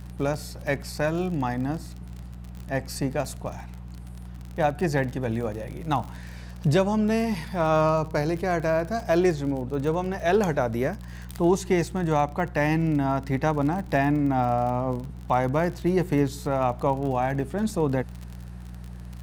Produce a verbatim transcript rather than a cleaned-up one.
Plus x L minus x सी का square, ये आपकी z की वैल्यू आ जाएगी। नाउ जब हमने आ, पहले क्या हटाया था, l इज़ रिमूव, तो जब हमने l हटा दिया तो उस केस में जो आपका टेन थीटा बना, टेन पाई बाय थ्री, ये फेस आपका वो आया डिफरेंस, सो दैट